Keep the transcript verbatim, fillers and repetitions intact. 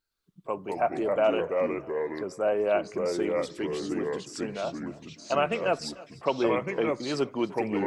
probably happy about it because they uh, can see restrictions lifted sooner. And I think that's probably a, it is a good thing